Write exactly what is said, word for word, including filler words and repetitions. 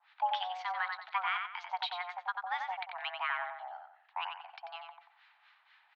Thinking so much of that as the chance of a blizzard coming down on you, Frank continued.